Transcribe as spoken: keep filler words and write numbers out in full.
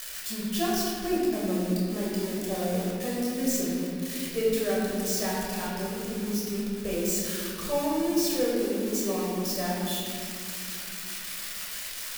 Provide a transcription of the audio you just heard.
Just wait a moment, my dear fellow, and listen, interrupted the staff captain in his deep bass, calmly stroking his long moustache.